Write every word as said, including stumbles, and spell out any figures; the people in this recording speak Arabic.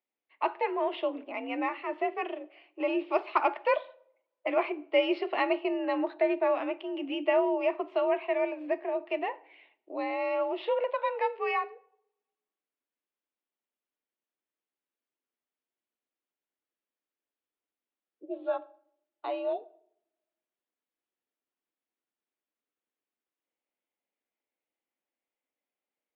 أكتر ما هو شغل، يعني أنا هاسافر للفُسحة أكتر، الواحد يشوف أماكن مختلفة وأماكن جديدة وياخد صور حلوة للذكرى وكده، و والشغل طبعًا جنبه يعني. بالضبط، أيوه.